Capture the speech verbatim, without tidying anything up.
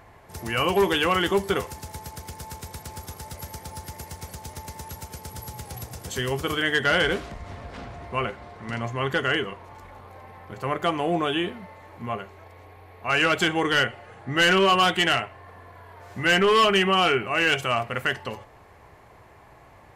Cuidado con lo que lleva el helicóptero. Ese helicóptero tiene que caer, ¿eh? Vale, menos mal que ha caído. Me está marcando uno allí. Vale. Ahí va Cheeseburger. Menuda máquina. Menudo animal. Ahí está, perfecto.